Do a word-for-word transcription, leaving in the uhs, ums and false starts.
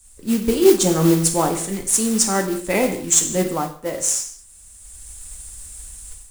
You be a gentleman's wife, and it seems hardly fair that you should live like this."